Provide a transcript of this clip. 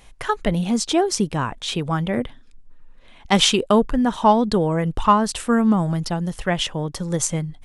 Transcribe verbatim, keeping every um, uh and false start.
company has Josie got?" she wondered, as she opened the hall door and paused for a moment on the threshold to listen.